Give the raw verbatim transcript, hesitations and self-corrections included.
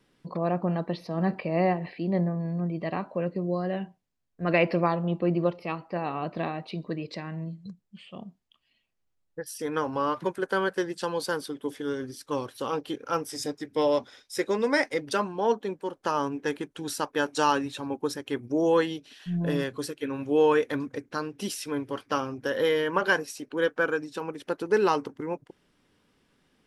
Ancora con una persona che alla fine non non gli darà quello che vuole. Magari trovarmi poi divorziata tra cinque, dieci anni, non so. Eh sì, no, ma ha completamente, diciamo, senso il tuo filo del discorso. Anchi anzi, se tipo secondo me è già molto importante che tu sappia già, diciamo, cos'è che vuoi, Mh. ehm, cos'è che non vuoi, è m è tantissimo importante. E magari sì, pure per, diciamo, rispetto dell'altro, prima o